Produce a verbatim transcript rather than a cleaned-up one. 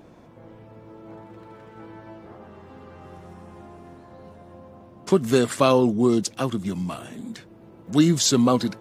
Put their foul words out of your mind. We've surmounted